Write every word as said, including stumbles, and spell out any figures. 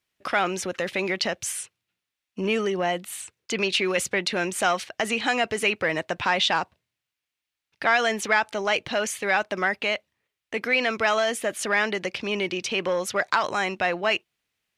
crumbs with their fingertips. Newlyweds, Dimitri whispered to himself as he hung up his apron at the pie shop. Garlands wrapped the light posts throughout the market. The green umbrellas that surrounded the community tables were outlined by white